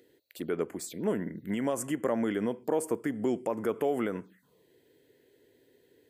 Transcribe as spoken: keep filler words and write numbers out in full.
тебе, допустим, ну, не мозги промыли, но просто ты был подготовлен